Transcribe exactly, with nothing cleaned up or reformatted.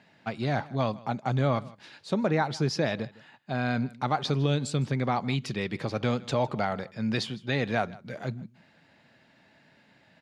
Uh, yeah, well, I, I know. I've, somebody actually said, um, I've actually learned something about me today because I don't talk about it. And this was, they had, had a,